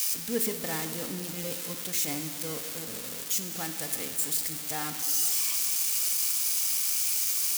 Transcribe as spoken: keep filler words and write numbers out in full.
due febbraio milleottocentocinquantatré fu scritta